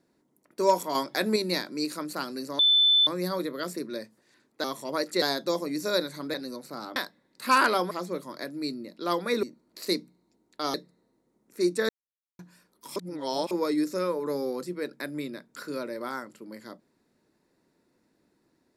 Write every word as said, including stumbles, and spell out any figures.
ตัวของแอดมินเนี่ยมีคำสั่งหนึ่งสองสามสี่ห้าหกเจ็ดแปดเก้าสิบเลยแต่ขออภัยเจ็ดแต่ตัวของยูเซอร์เนี่ยทำได้หนึ่งสองสามถ้าเราไม่พาสเวิร์ดของแอดมินเนี่ยเราไม่รู้สิบเอ่อฟีเจอร์ของตัว user role ที่เป็นแอดมินอ่ะคืออะไรบ้างถูกไหมครับ